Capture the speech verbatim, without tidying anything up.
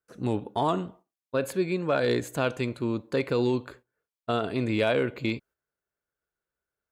move on. Let's begin by starting to take a look uh, in the hierarchy.